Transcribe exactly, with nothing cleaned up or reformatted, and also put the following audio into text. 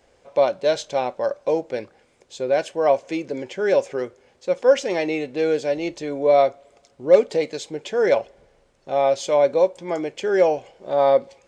desktop are open. So that's where I'll feed the material through. So first thing I need to do is I need to uh, rotate this material. Uh, so I go up to my material uh,